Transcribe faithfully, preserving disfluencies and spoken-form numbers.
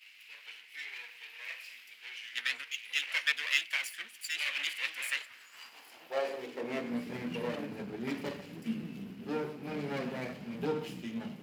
Ja, wenn du älter, wenn du älter als fünfzig, aber nicht älter sechzig. Weiß nicht, der Mann, was ich da beliefert, nur, nur, nur, nur, nur,